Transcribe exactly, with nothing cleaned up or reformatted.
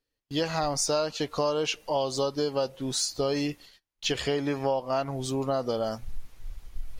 یه همسر که کارش آزاده و دوستایی که خیلی واقعا حضور ندارن